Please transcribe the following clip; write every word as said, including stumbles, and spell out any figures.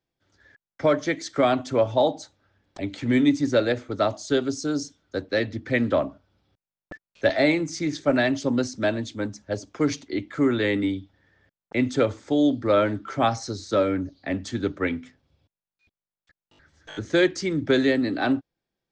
Projects grind to a halt and communities are left without services that they depend on. The A N C's financial mismanagement has pushed Ekurhuleni into a full-blown crisis zone and to the brink. The thirteen billion dollars in